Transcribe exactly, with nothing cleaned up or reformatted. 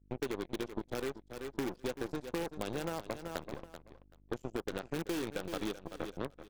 Yo que quiero escuchar es, tú, si haces esto, mañana vas a cambiar. Eso es lo que la gente le encantaría escuchar, ¿no?